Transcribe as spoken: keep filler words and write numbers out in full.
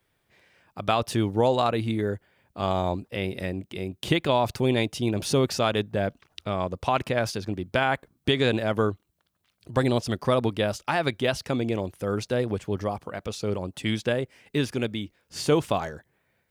About to roll out of here um, and, and, and kick off twenty nineteen. I'm so excited that uh, the podcast is going to be back, bigger than ever, bringing on some incredible guests. I have a guest coming in on Thursday, which will drop her episode on Tuesday. It is going to be so fire.